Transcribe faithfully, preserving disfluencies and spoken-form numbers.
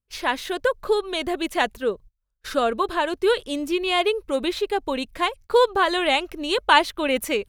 শাশ্বত খুব মেধাবী ছাত্র। সর্বভারতীয় ইঞ্জিনিয়ারিং প্রবেশিকা পরীক্ষায় খুব ভালো র‍্যাঙ্ক নিয়ে পাশ করেছে।